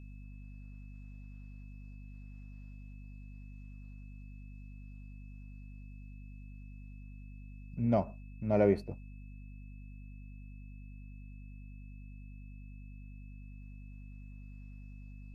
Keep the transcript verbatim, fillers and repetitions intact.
No, no la he visto.